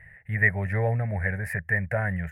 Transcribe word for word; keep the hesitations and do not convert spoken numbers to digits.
y degolló a una mujer de setenta años